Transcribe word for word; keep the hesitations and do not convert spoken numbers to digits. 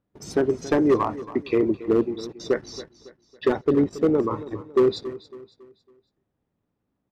Seven Samurai became a global success. Japanese cinema had burst.